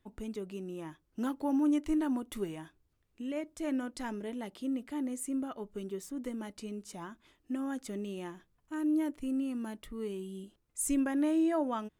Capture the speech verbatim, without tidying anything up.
Openjogi niya, ng'a kuomu nyithinda motweya? Lete notamre, lakini kane Simba openjo sudhe matin cha, nowacho niya, an nyathini ema tweyi. Simba ne iye owang'